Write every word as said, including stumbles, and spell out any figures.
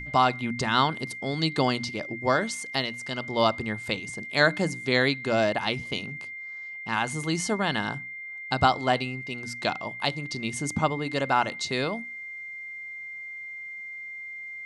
bog you down. It's only going to get worse, and it's going to blow up in your face. And Erika's very good, I think, as is Lisa Rinna, about letting things go. I think Denise is probably good about it too.